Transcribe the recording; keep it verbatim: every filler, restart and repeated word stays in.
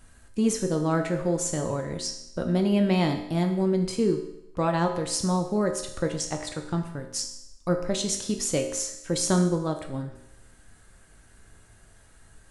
These were the larger wholesale orders, but many a man and woman too brought out their small hoards to purchase extra comforts or precious keepsakes for some beloved one.